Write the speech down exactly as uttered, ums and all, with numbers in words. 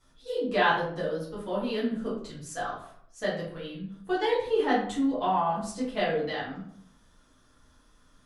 "He gathered those before he unhooked himself," said the Queen, "for then he had two arms to carry them."